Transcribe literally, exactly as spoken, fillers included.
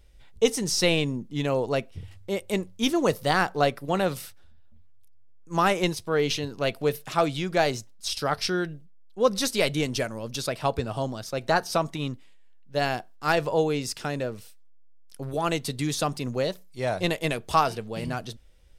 it's insane, you know, like, and even with that, like one of my inspiration, like with how you guys structured, well, just the idea in general of just like helping the homeless, like that's something that I've always kind of wanted to do something with, yeah, in a, in a positive way, mm-hmm. not just